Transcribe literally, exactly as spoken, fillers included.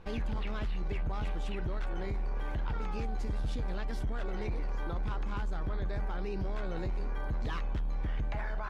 You talking like you big boss, but you a dork, nigga. I be getting to this chicken like a squirt, little nigga. No Popeyes, I run it up, I need more, little nigga. Yeah.